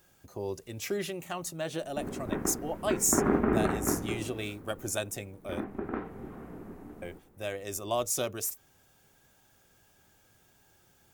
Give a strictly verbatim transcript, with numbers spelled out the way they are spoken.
called Intrusion Countermeasure Electronics, or ICE, that is usually representing uh, there is a large Cerberus